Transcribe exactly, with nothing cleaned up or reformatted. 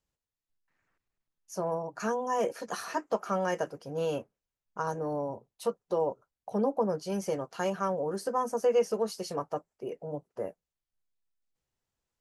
そう、考えふとはっと考えた時に、あの、ちょっと、この子の人生の大半をお留守番させて過ごしてしまったって思って。